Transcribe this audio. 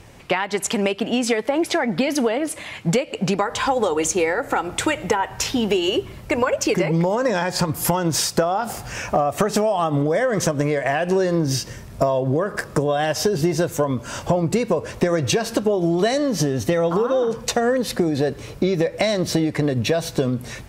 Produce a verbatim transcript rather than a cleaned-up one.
Gadgets can make it easier thanks to our GizWiz. Dick DeBartolo is here from twit dot T V. Good morning to you, Dick. Good morning. I had some fun stuff. Uh, first of all, I'm wearing something here. Adlin's Uh, work glasses. These are from Home Depot. They're adjustable lenses. They're a little ah. turn screws at either end so you can adjust them